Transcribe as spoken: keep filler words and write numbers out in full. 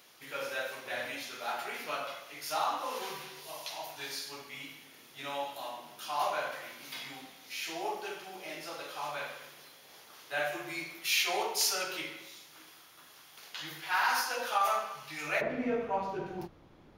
because that would damage the battery. But example would, uh, of this would be, you know, um, car battery. If you short the two ends of the car battery, that would be short circuit. You pass the current directly across the two